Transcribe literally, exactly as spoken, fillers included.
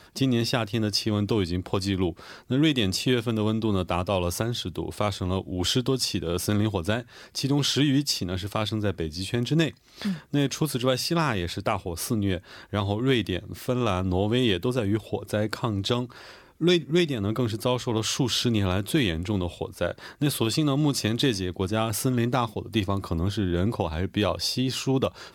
今年夏天的气温都已经破纪录。那瑞典七月份的温度呢达到了三十度，发生了五十多起的森林火灾，其中十余起呢是发生在北极圈之内。嗯、那除此之外，希腊也是大火肆虐，然后瑞典、芬兰、挪威也都在与火灾抗争。瑞瑞典呢更是遭受了数十年来最严重的火灾。那所幸呢，目前这几个国家森林大火的地方可能是人口还是比较稀疏的，